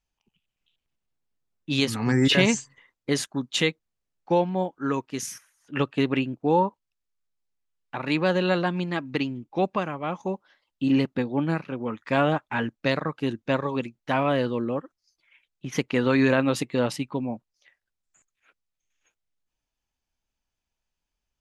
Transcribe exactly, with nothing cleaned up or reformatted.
Y No me escuché, digas. escuché cómo lo que, s- lo que brincó arriba de la lámina brincó para abajo y le pegó una revolcada al perro, que el perro gritaba de dolor y se quedó llorando, se quedó así como,